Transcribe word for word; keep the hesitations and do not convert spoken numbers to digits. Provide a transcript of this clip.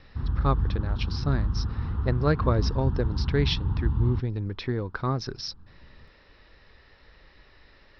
is proper to natural science, and likewise all demonstration through moving and material causes.